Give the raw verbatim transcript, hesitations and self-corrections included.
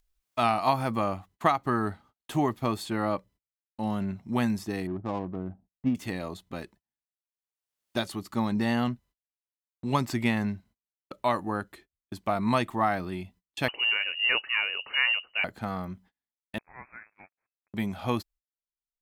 uh, I'll have a proper tour poster up on Wednesday with all the details, but that's what's going down. Once again, the artwork is by Mike Riley. Check it out dot com and being hosted